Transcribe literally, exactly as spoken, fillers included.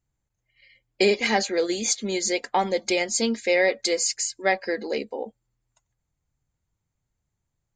It has released music on the Dancing Ferret Discs record label.